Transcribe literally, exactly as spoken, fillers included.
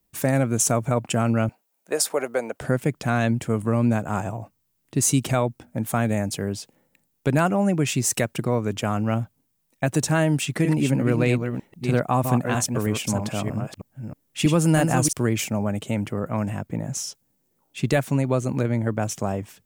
Fan of the self-help genre, this would have been the perfect time to have roamed that aisle, to seek help and find answers. But not only was she skeptical of the genre, at the time she couldn't even relate to their often aspirational tone. She wasn't that aspirational when it came to her own happiness. She definitely wasn't living her best life,